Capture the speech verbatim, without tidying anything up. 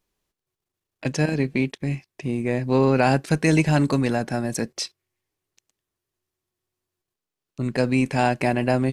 अच्छा, रिपीट पे। ठीक है, वो राहत फतेह अली खान को मिला था मैं सच। उनका भी था कनाडा में